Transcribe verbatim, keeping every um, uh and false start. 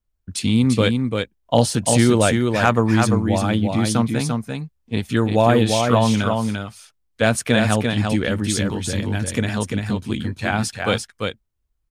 routine, routine but, but also to also like, to, like have a reason, have a reason why, you, why do something. you do something. And if your if why your is why strong, is strong enough, enough, that's going to help you do every single day. And that's going to help you complete your task. But